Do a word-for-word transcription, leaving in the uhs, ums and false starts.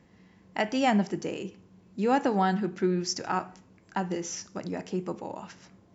At the end of the day, you are the one who proves to others what you are capable of.